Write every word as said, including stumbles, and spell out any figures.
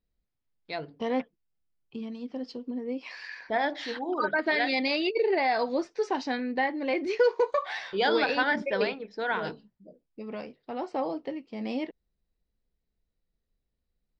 يلا. تلات. يعني ايه تلات شهور ميلادية؟ ثلاث هو شهور مثلا ثلاث يناير، اغسطس عشان ده عيد ميلادي. يلا وايه خمس ثواني فبراير بسرعة. فبراير فبراير خلاص اهو قلت لك يناير.